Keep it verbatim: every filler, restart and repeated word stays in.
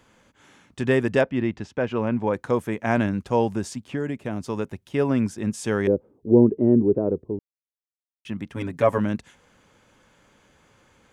Today, the deputy to Special Envoy Kofi Annan told the Security Council that the killings in Syria won't end without a police between the government